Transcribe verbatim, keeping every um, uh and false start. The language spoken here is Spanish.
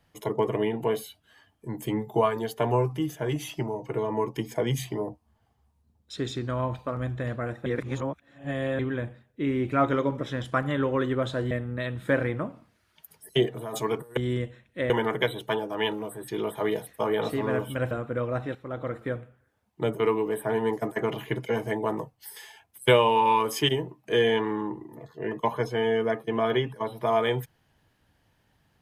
costar cuatro mil, pues en cinco años está amortizadísimo, pero amortizadísimo. Sí, sí, no, totalmente me parece eso, eh, increíble. Y claro que lo compras en España y luego lo llevas allí en, en ferry, ¿no? Sí, o sea, sobre todo Y eh, Menorca es España también, no sé si lo sabías, todavía no sí, me, me refiero, pero gracias por la corrección. No te preocupes, a mí me encanta corregirte de vez en cuando. Pero sí, eh, coges eh, de aquí en Madrid, te vas hasta Valencia,